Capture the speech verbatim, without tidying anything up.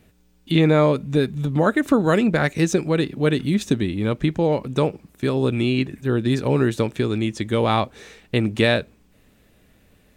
you know, the, the market for running back isn't what it what it used to be. You know, people don't feel the need, or these owners don't feel the need to go out and get